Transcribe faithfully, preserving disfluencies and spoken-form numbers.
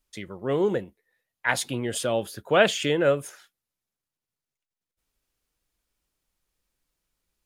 receiver room and asking yourselves the question of,